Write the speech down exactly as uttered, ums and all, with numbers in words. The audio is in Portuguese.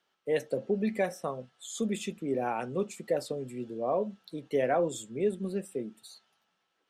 Esta publicação substituirá a notificação individual e terá os mesmos efeitos.